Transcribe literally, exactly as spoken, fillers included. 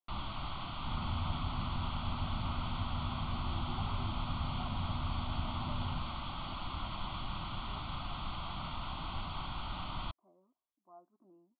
Kale, spelled with an E,